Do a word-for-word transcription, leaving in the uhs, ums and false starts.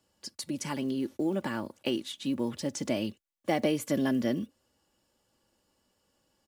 to be telling you all about H G Water today. They're based in London.